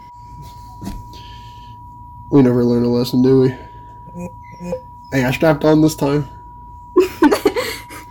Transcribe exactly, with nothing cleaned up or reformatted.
We never learn a lesson, do we? Hey, I strapped on this time.